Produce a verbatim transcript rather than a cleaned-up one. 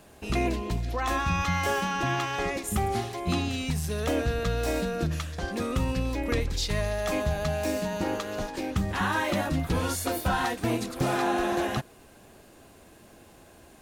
Christ is a new creature. I am crucified with Christ.